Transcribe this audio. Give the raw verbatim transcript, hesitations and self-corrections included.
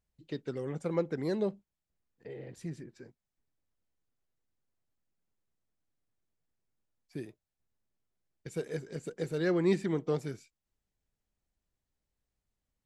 que te lo van a estar manteniendo. Eh, sí, sí, sí. Sí. Esa- es- es- estaría buenísimo entonces.